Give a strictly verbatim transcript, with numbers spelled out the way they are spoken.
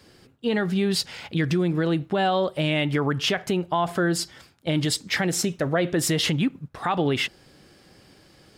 interviews, you're doing really well, and you're rejecting offers and just trying to seek the right position, you probably should